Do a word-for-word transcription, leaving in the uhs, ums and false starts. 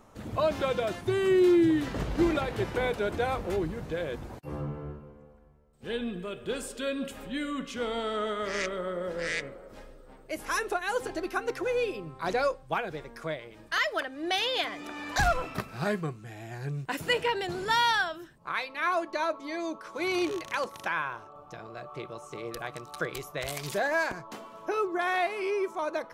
Under the sea! You like it better down? Oh, you're dead. In the distant future. It's time for Elsa to become the queen. I don't want to be the queen. I want a man. Oh. I'm a man. I think I'm in love. I now dub you Queen Elsa. Don't let people see that I can freeze things. Ah, hooray for the